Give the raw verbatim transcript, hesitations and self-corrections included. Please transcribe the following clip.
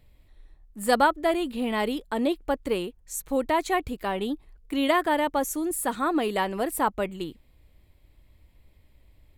जबाबदारी घेणारी अनेक पत्रे स्फोटाच्या ठिकाणी क्रीडागारापासून सहा मैलांवर सापडली.